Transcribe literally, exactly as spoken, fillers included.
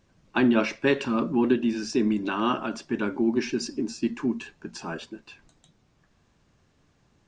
Ein Jahr später wurde dieses Seminar als Pädagogisches Institut bezeichnet.